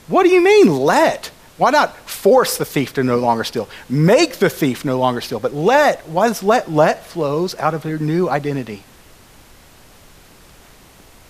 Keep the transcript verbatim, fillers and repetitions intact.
What do you mean let? Why not force the thief to no longer steal? Make the thief no longer steal. But let, why does let? Let flows out of their new identity.